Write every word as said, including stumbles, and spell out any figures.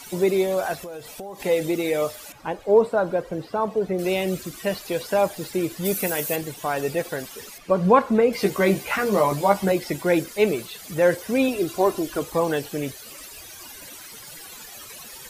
video as well as four K video, and also I've got some samples in the end to test yourself to see if you can identify the differences. But what makes a great camera, or what makes a great image? There are three important components we need.